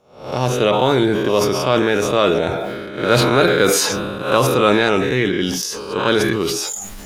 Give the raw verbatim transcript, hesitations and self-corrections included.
Aastal paaniliselt tuvastab sotsiaalmeedias saadime. Äsken märkad, taustale on jäänud eelpilts paljast õhust.